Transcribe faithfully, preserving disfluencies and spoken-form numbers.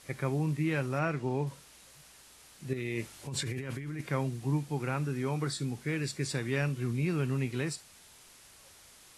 Acabó un día largo de consejería bíblica, un grupo grande de hombres y mujeres que se habían reunido en una iglesia.